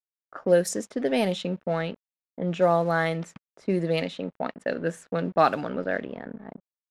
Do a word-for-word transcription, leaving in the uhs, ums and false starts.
closest to the vanishing point and draw lines to the vanishing point. So this one, bottom one was already in. I